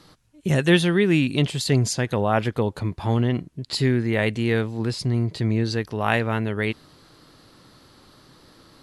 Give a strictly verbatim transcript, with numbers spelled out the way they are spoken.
Yeah, there's a really interesting psychological component to the idea of listening to music live on the radio.